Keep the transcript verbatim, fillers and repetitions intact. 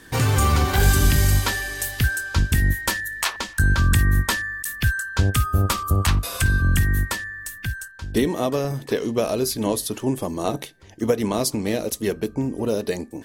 Dem aber, der über alles hinaus zu tun vermag, über die Maßen mehr, als wir bitten oder erdenken.